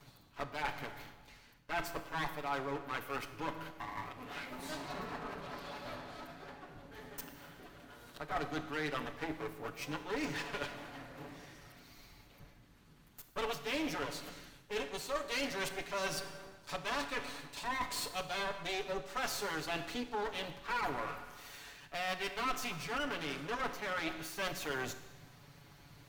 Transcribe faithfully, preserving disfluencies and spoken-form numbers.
Habakkuk. That's the prophet I wrote my first book on. I got a good grade on the paper, fortunately. But it was dangerous. It was so dangerous because Habakkuk talks about the oppressors and people in power. And in Nazi Germany, military censors